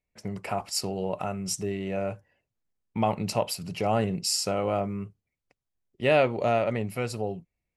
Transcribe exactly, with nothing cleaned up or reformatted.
the capital and the uh, mountaintops of the giants. So um, yeah, uh, I mean, first of all.